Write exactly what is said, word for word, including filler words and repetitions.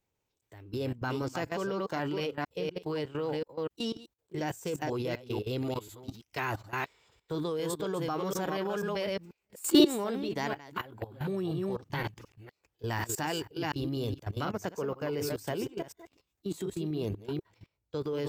También vamos a colocarle el puerro y la cebolla que hemos picado. Todo esto lo vamos a revolver sin olvidar algo muy importante. La sal, la pimienta. Vamos a colocarle sus salitas y su pimienta. Todo esto